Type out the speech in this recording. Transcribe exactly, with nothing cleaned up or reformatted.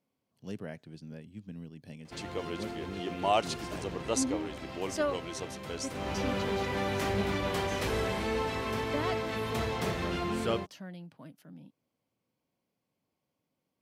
labor activism that you've been really paying attention to. Coverage की ये मार्च की ज़बरदस्त coverage थी, बॉल की probably सबसे best. That was a turning point for me.